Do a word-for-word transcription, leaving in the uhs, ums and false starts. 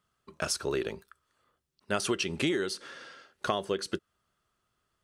escalating. Now switching gears, conflicts between